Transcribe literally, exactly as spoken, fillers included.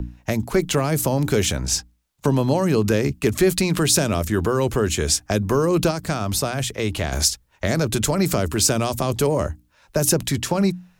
and quick-dry foam cushions. For Memorial Day, get fifteen percent off your Burrow purchase at burrow dot com slash A cast and up to twenty-five percent off outdoor. That's up to twenty